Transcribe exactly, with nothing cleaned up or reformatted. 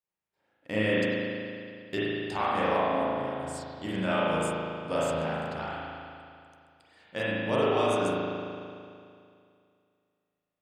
And it taught me a lot more, to be honest, even though it was less than half the time. And what it was is